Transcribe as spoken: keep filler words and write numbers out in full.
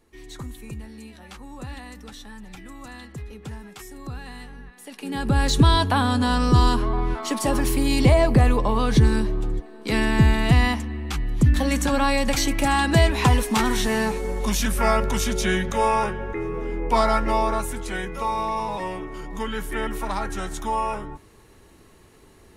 شكون فينا اللي غيهواد واش انا الاول غير بلا ما تسوال سلكينا باش ما عطانا الله جبتها في الفيلي وقالوا اوجه ياه خليت ورايا داكشي كامل وحالف ما رجع كلشي فاهم كلشي تيقول بارانو راسي تيدور قولي فين الفرحة تتكون